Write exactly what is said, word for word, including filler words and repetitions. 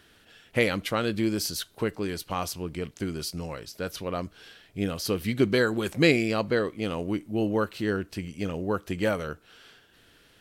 hey, I'm trying to do this as quickly as possible to get through this noise. That's what I'm, you know, so if you could bear with me, I'll bear, you know, we, we'll work here to, you know, work together.